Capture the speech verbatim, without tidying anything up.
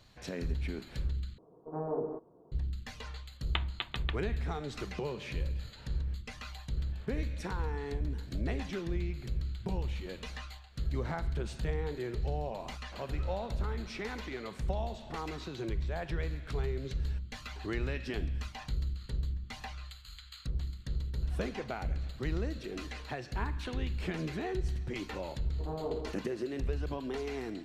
Tell you the truth. When it comes to bullshit, big time, major league bullshit, you have to stand in awe of the all-time champion of false promises and exaggerated claims, religion. Think about it. Religion has actually convinced people that there's an invisible man